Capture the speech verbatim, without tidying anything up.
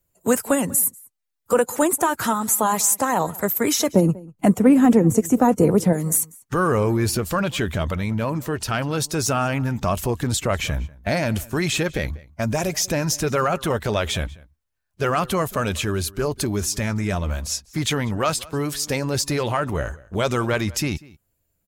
with Quince. Go to quince.com slash style for free shipping and three sixty-five day returns. Burrow is a furniture company known for timeless design and thoughtful construction and free shipping, and that extends to their outdoor collection. Their outdoor furniture is built to withstand the elements, featuring rust-proof stainless steel hardware, weather-ready teak,